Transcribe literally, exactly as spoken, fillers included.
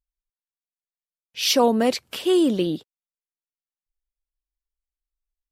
Siomer Ceili.